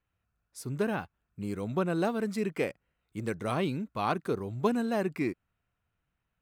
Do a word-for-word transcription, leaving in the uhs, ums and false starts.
சுந்தரா, நீ ரொம்ப நல்லா வரைஞ்சிருக்க! இந்த டிராயிங் பார்க்க ரொம்ப நல்லா இருக்கு!